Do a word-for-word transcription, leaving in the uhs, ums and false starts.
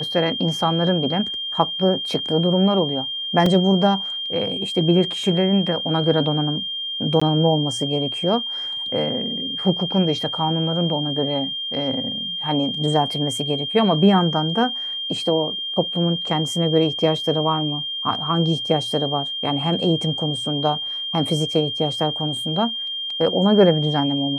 gösteren insanların bile haklı çıktığı durumlar oluyor. Bence burada e, işte bilirkişilerin de ona göre donanım donanımlı olması gerekiyor. E, hukukun da işte kanunların da ona göre e, hani düzeltilmesi gerekiyor ama bir yandan da işte o toplumun kendisine göre ihtiyaçları var mı? Ha- Hangi ihtiyaçları var? Yani hem eğitim konusunda hem fiziksel ihtiyaçlar konusunda e, ona göre bir düzenleme olması